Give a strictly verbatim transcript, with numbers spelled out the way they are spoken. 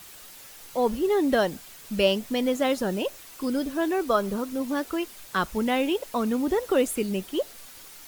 অভিনন্দন! বেংক মেনেজাৰজনে কোনো ধৰণৰ বন্ধক নোহোৱাকৈ আপোনাৰ ঋণ অনুমোদন কৰিছিল নেকি?